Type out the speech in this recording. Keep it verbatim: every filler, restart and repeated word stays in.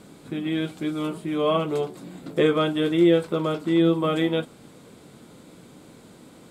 Filii Spiritus Ioannu, Evangelia Matthew, Marina